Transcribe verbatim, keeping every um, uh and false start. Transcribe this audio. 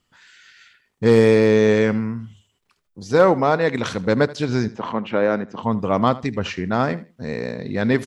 זהו, מה אני אגיד לכם, באמת שזה ניצחון שהיה ניצחון דרמטי בשיניים, יניב